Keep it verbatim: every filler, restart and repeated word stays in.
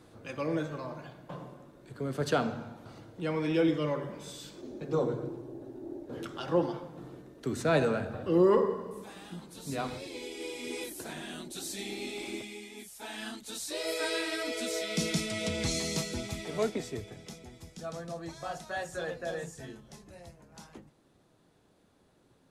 Le colonne sonore. E come facciamo? Andiamo degli Oliver Olimos. E dove? A Roma. Tu sai dov'è? Uh. Andiamo. Fantasy, fantasy, fantasy. E voi chi siete? Siamo i nuovi Bud Spencer e Terence Hill.